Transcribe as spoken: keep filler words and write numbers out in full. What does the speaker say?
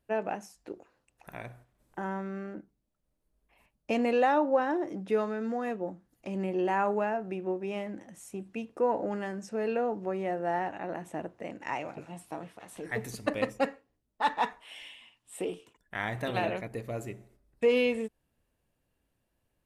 Ahora vas tú. A ver. Am, en el agua yo me muevo. En el agua vivo bien. Si pico un anzuelo, voy a dar a la sartén. Ay, bueno, está muy fácil. Ah, este es un pez. Sí, Ah, esta me la claro. dejaste fácil. Sí, sí,